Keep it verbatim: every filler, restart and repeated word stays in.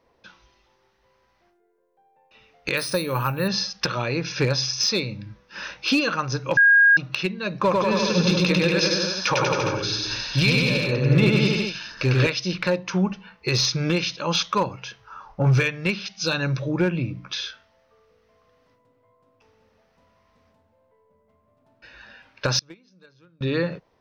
erster Johannes drei, Vers zehn. Hieran sind oft die Kinder Gottes und die Kinder des Teufels. Jeder, der nicht Gerechtigkeit tut, ist nicht aus Gott. Und wer nicht seinen Bruder liebt. Das Wesen der Sünde